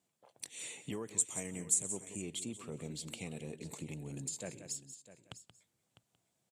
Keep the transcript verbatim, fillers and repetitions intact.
York has pioneered several PhD programs in Canada, including women's studies.